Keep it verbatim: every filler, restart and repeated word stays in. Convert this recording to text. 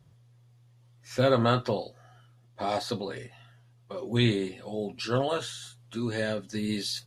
Sentimental, possibly, but we, old journalists, do have these